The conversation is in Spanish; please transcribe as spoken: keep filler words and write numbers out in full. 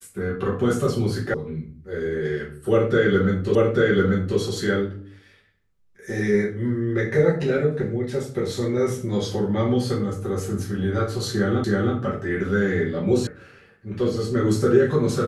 este, propuestas musicales con eh, fuerte elemento, fuerte elemento social. Eh, me queda claro que muchas personas nos formamos en nuestra sensibilidad social a partir de la música. Entonces me gustaría conocer